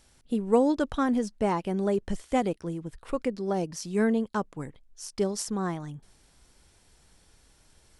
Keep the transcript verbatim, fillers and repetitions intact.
He rolled upon his back and lay pathetically with crooked legs yearning upward, still smiling.